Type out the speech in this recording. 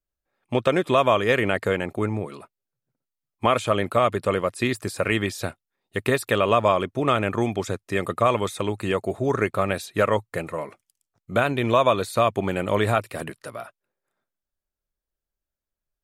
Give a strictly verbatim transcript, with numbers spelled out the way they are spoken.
Mutta nyt lava oli erinäköinen kuin muilla. Marshallin kaapit olivat siistissä rivissä, ja keskellä lavaa oli punainen rumpusetti, jonka kalvossa luki joku hurrikanes ja rock'n'roll. Bändin lavalle saapuminen oli hätkähdyttävää.